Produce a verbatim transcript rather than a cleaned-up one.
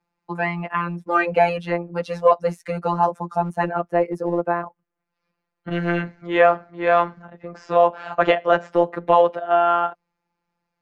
and more engaging, which is what this Google Helpful Content update is all about. Mm-hmm. Yeah, yeah, I think so. Okay, let's talk about uh